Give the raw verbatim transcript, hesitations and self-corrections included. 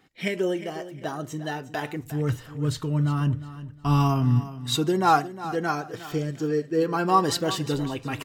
handling that, bouncing that back and forth, what's going on. Um, so they're not they're not fans of it. They, my mom especially doesn't like my